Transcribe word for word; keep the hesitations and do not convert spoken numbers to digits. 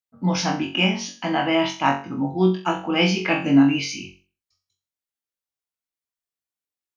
moçambiquès en haver estat promogut al Col·legi Cardenalici.